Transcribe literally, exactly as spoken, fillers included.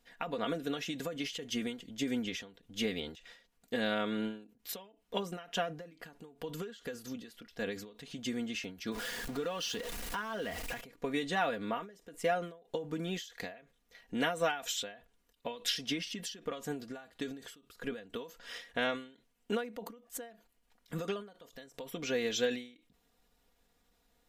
Abonament wynosi dwadzieścia dziewięć dziewięćdziesiąt dziewięć, co oznacza delikatną podwyżkę z dwudziestu czterech złotych dziewięćdziesiąt groszy. Ale, tak jak powiedziałem, mamy specjalną obniżkę na zawsze o trzydzieści trzy procent dla aktywnych subskrybentów. No i pokrótce wygląda to w ten sposób, że jeżeli